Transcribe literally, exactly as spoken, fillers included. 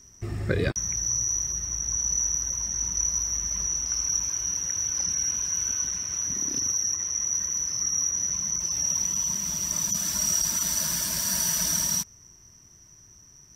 But yeah.